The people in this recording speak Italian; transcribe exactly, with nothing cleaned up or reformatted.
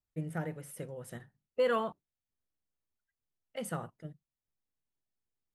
pensare queste cose. Però, esatto.